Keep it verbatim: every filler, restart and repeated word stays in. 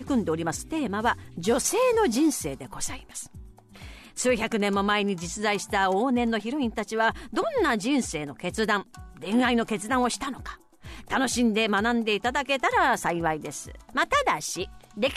組んでおりますテーマは女性の人生でございます。数百年も前に実在した往年のヒロインたちはどんな人生の決断、恋愛の決断をしたのか、楽しんで学んでいただけたら幸いです。まあ、ただし歴